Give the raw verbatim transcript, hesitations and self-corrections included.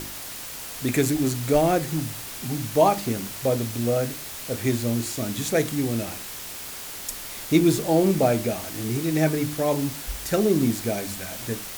Because it was God who, who bought him by the blood of his own son, just like you and I. He was owned by God, and he didn't have any problem telling these guys that, that